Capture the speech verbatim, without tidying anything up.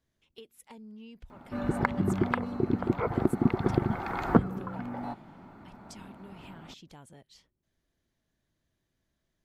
It's a new podcast and it's for anyone that's not I don't know how she does it.